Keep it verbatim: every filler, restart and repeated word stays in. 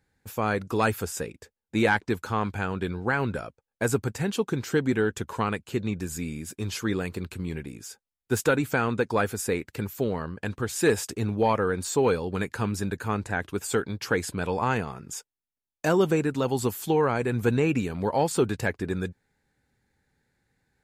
Glyphosate, the active compound in Roundup, as a potential contributor to chronic kidney disease in Sri Lankan communities. The study found that glyphosate can form and persist in water and soil when it comes into contact with certain trace metal ions. Elevated levels of fluoride and vanadium were also detected in the